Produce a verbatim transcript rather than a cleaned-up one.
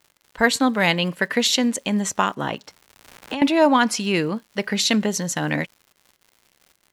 Personal Branding for Christians in the Spotlight. Andrea wants you, the Christian business owner,